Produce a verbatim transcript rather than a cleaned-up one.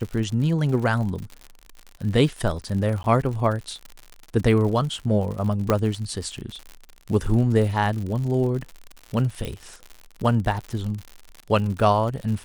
worshippers kneeling around them, and they felt in their heart of hearts that they were once more among brothers and sisters, with whom they had one Lord, one faith, one baptism, one God and